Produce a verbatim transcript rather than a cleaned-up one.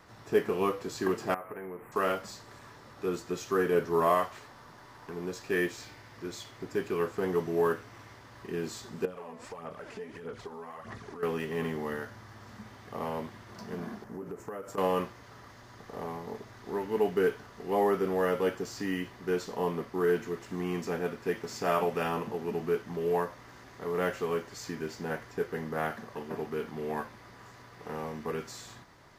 take a look to see what's happening with frets. Does the straight edge rock? And in this case, this particular fingerboard is dead on flat. I can't get it to rock really anywhere. Um, and with the frets on, uh, we're a little bit lower than where I'd like to see this on the bridge, which means I had to take the saddle down a little bit more. I would actually like to see this neck tipping back a little bit more, um, but it's